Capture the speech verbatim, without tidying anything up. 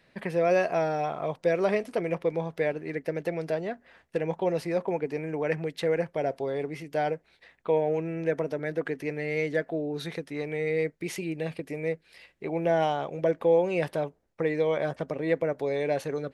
que se va a, a hospedar la gente, también nos podemos hospedar directamente en montaña. Tenemos conocidos como que tienen lugares muy chéveres para poder visitar, como un departamento que tiene jacuzzi, que tiene piscinas, que tiene eh, una, un balcón y hasta freidor, hasta parrilla para poder hacer una